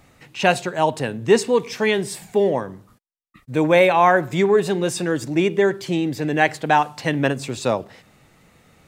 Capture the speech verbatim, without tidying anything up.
Chester Elton. This will transform the way our viewers and listeners lead their teams in the next about ten minutes or so.